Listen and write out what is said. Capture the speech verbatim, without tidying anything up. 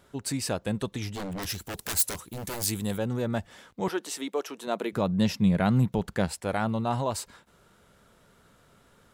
Evolúcii sa tento týždeň v našich podcastoch intenzívne venujeme. Môžete si vypočuť napríklad dnešný ranný podcast Ráno nahlas,